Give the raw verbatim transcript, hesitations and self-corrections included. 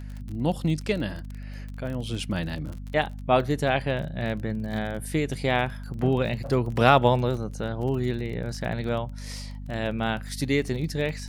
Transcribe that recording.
nog niet kennen. Kan je ons dus meenemen? Ja, Wout Withagen. Ik uh, ben uh, veertig jaar, geboren en getogen Brabander. Dat uh, horen jullie waarschijnlijk wel. Uh, maar gestudeerd in Utrecht.